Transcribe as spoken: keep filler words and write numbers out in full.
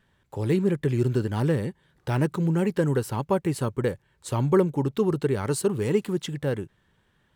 கொலை மிரட்டல் இருந்ததுனால தனக்கு முன்னாடி தன்னோட சாப்பாட்டை சாப்பிட சம்பளம் குடுத்து ஒருத்தரை அரசர் வேலைக்கு வச்சுக்கிட்டாரு.